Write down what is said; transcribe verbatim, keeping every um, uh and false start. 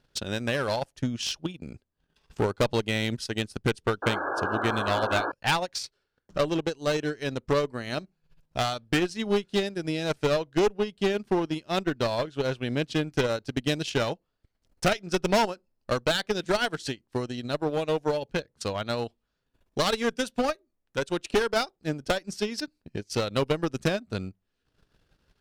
and then they're off to Sweden for a couple of games against the Pittsburgh Penguins. So we'll get into all of that with Alex a little bit later in the program. Uh, busy weekend in the N F L. Good weekend for the underdogs, as we mentioned uh, to begin the show. Titans at the moment are back in the driver's seat for the number one overall pick. So I know a lot of you at this point, that's what you care about in the Titans season. It's uh, November the tenth, and